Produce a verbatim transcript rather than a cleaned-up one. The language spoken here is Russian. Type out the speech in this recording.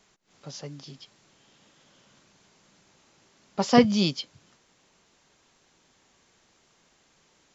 Посадить. Посадить.